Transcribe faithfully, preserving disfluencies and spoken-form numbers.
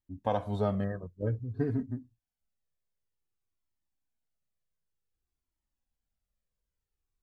Um parafuso a menos, né?